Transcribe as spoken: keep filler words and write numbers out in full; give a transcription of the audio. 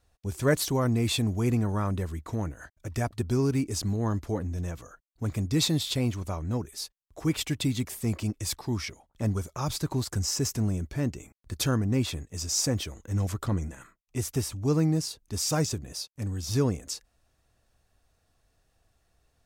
With threats to our nation waiting around every corner, adaptability is more important than ever. When conditions change without notice, quick strategic thinking is crucial. And with obstacles consistently impending, determination is essential in overcoming them. It's this willingness, decisiveness, and resilience